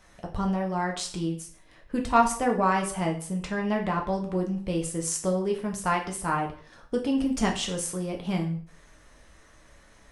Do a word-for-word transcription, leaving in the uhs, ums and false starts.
upon their large steeds, who tossed their wise heads and turned their dappled wooden faces slowly from side to side, looking contemptuously at him.